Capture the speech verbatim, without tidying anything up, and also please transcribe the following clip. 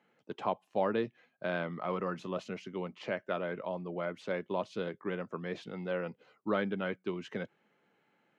the top forty. Um, I would urge the listeners to go and check that out on the website. Lots of great information in there, and rounding out those kind of